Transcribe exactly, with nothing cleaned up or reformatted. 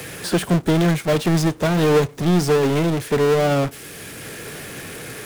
seus companions vai te visitar, né? Ou a Triss, ou a Yennefer, ou a